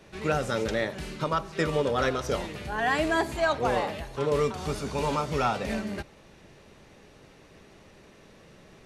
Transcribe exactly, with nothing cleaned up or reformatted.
倉橋さんがねハマってるもの笑いますよ。笑いますよこれ、うん、このルックスこのマフラーで。